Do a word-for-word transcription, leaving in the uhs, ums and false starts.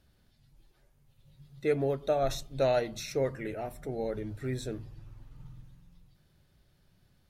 Demotas died shortly afterward in prison.